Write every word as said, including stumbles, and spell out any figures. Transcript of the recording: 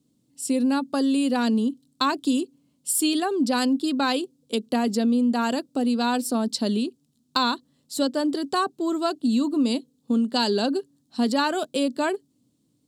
सिरनापल्ली रानी आकि सीलम जानकी बाई एकटा जमींदारक परिवारसँ छलीह आ स्वतंत्रता पूर्वक युगमे हुनका लग हजारों एकड़